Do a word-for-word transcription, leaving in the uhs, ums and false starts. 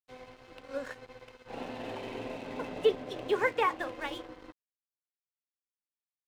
Ugh. Did, you heard that though, right?